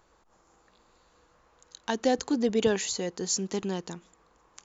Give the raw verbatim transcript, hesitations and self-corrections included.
а ты откуда берешь все это с интернета